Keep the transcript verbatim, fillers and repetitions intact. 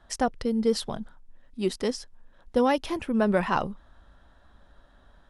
stopped in this one. Use this, though I can't remember how.